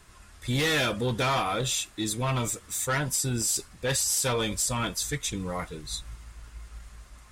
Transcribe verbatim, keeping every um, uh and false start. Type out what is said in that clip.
Pierre Bordage is one of France's best-selling science fiction writers.